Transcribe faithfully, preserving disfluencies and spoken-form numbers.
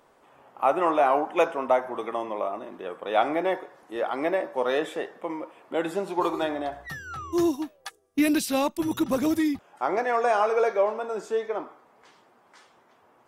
അതിനുള്ള ഔട്ട്ലെറ്റ് ഉണ്ടാക്കി കൊടുക്കണമെന്നുള്ളതാണ് എൻ്റെ അഭിപ്രായം. അങ്ങനെ അങ്ങനെ കുറേശ്ശെ ഇപ്പം മെഡിസിൻസ് കൊടുക്കുന്നത് എങ്ങനെയാ? അങ്ങനെയുള്ള ആളുകളെ ഗവൺമെന്റ് നിശ്ചയിക്കണം.